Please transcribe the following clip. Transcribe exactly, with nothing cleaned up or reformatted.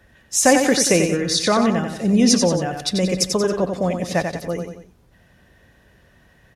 Cipher Saber is strong enough and usable enough to make its political point effectively.